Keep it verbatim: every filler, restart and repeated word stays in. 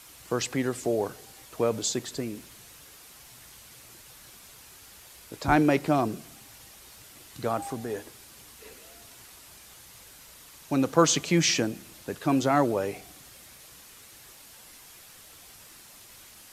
First Peter four, twelve to sixteen. The time may come, God forbid, when the persecution that comes our way